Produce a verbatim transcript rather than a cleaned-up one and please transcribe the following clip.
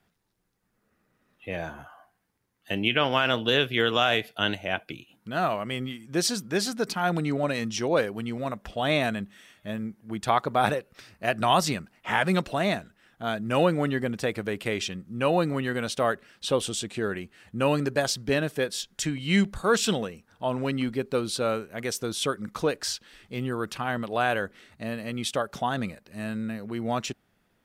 Yeah. And you don't want to live your life unhappy. No, I mean, this is this is the time when you want to enjoy it, when you want to plan, and and we talk about it ad nauseum, having a plan, uh, knowing when you're going to take a vacation, knowing when you're going to start Social Security, knowing the best benefits to you personally on when you get those, uh, I guess, those certain clicks in your retirement ladder, and, and you start climbing it. And we want you